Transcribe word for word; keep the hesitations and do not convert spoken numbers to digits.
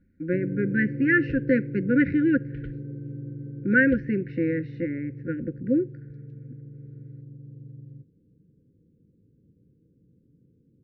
בעשייה השוטפת, במחירות. מה הם עושים כשיש צוואר בקבוק?